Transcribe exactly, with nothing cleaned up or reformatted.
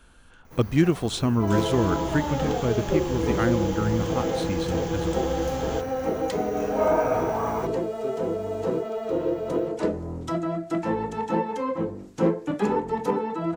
A beautiful summer resort frequented by the people of the island during the hot season as well.